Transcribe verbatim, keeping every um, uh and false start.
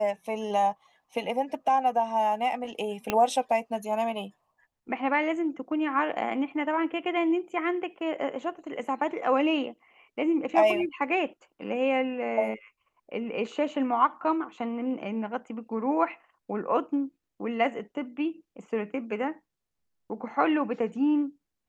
في ال في الايفنت بتاعنا ده هنعمل ايه، في الورشه بتاعتنا دي هنعمل ايه؟ ما احنا بقى لازم تكوني عار... ان احنا طبعا كده كده ان انت عندك آه، شنطه الاسعافات الاوليه، لازم يبقى فيها كل ايوه. الحاجات اللي هي ال... ايوه. ال- الشاش المعقم عشان ن- نغطي بيه الجروح، والقطن، واللزق الطبي السيروتيب ده، وكحول وبتادين.